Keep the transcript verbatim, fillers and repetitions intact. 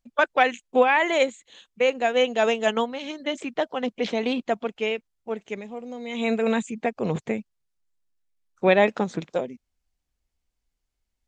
Pa' ¿Cuál, cuáles? Venga, venga, venga, no me agende cita con especialista, porque, porque mejor no me agenda una cita con usted, fuera del consultorio.